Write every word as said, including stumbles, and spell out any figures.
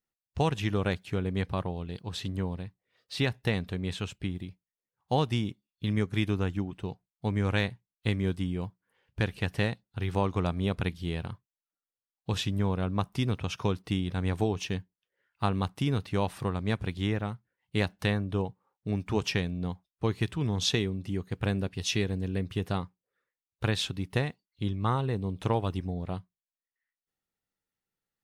Porgi l'orecchio alle mie parole, o Signore, sii attento ai miei sospiri. Odi il mio grido d'aiuto, o mio Re e mio Dio, perché a te rivolgo la mia preghiera. O Signore, al mattino tu ascolti la mia voce, al mattino ti offro la mia preghiera e attendo un tuo cenno, poiché tu non sei un Dio che prenda piacere nell'impietà. Presso di te il male non trova dimora.